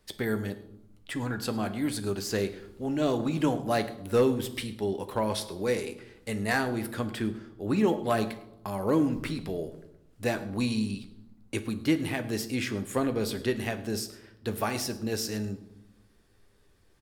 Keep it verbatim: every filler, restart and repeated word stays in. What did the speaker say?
experiment two hundred some odd years ago to say, well, no, we don't like those people across the way. And now we've come to, well, we don't like our own people that we, if we didn't have this issue in front of us or didn't have this divisiveness in